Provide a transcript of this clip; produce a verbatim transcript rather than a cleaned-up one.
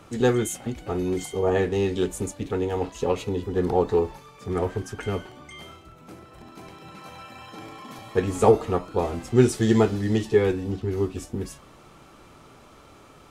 die Level Speedrun ist, aber nee, die letzten Speedrun-Dinger mochte ich auch schon nicht mit dem Auto. Das war mir auch schon zu knapp. Weil die sauknapp waren. Zumindest für jemanden wie mich, der die nicht mit wirklich mit